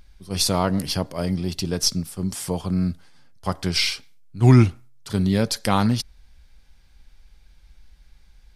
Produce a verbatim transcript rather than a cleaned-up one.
muss ich sagen, ich habe eigentlich die letzten fünf Wochen praktisch null trainiert, gar nicht.